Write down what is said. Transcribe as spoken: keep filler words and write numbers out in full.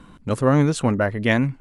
Nothing wrong with this one back again.